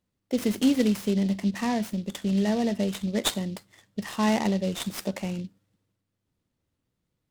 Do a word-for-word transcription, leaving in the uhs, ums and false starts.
This is easily seen in a comparison between low elevation Richland with higher elevation Spokane.